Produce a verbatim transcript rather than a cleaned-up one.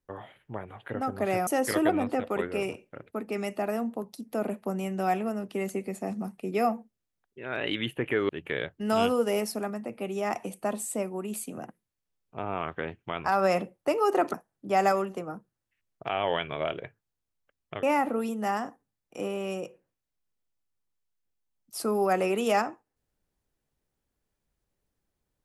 Oh, bueno, creo que No no se, creo. O sea, creo que no solamente se ha podido porque, demostrar. porque me tardé un poquito respondiendo algo, no quiere decir que sabes más que yo. Ya, y viste que dudé y que. No mm, dudé, solamente quería estar segurísima. Ah, ok, bueno. A ver, tengo otra, pre- ya la última. Ah, bueno, dale. Ok. ¿Qué arruina eh, su alegría